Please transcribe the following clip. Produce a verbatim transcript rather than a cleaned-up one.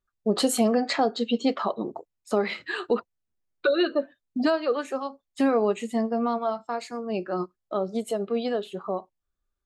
我之前跟 ChatGPT 讨论过，sorry，我对对对，你知道有的时候就是我之前跟妈妈发生那个呃意见不一的时候，